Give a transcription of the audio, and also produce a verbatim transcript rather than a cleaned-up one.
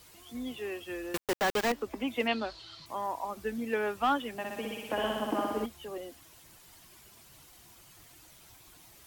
si je, je s'adresse au public. J'ai même en, en deux mille vingt, j'ai même fait une expérience insolite sur une